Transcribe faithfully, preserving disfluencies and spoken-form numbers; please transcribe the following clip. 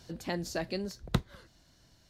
ten seconds.